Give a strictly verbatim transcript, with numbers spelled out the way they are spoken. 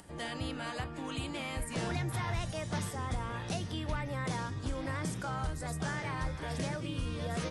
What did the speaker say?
Tenim a la Polinèsia. Volem saber què passarà, ell qui guanyarà, i unes coses per altres deu dies.